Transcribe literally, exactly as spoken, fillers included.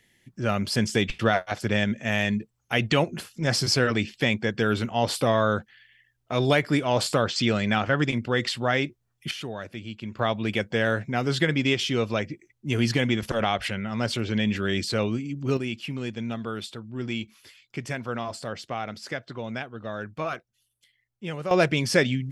um, since they drafted him. And I don't necessarily think that there's an all-star, a likely all-star ceiling. Now, if everything breaks right, sure, I think he can probably get there. Now, there's going to be the issue of, like, you know, he's going to be the third option unless there's an injury. So will he accumulate the numbers to really contend for an all-star spot? I'm skeptical in that regard. But, you know, with all that being said, you